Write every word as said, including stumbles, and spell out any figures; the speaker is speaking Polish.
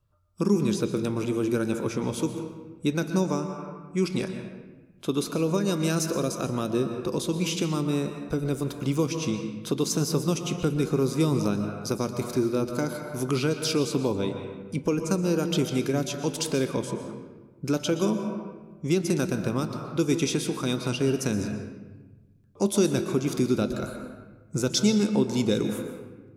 również zapewnia możliwość grania w osiem osób, jednak nowa już nie. Co do skalowania miast oraz armady, to osobiście mamy pewne wątpliwości co do sensowności pewnych rozwiązań zawartych w tych dodatkach w grze trzyosobowej i polecamy raczej w nie grać od czterech osób. Dlaczego? Więcej na ten temat dowiecie się słuchając naszej recenzji. O co jednak chodzi w tych dodatkach? Zaczniemy od liderów.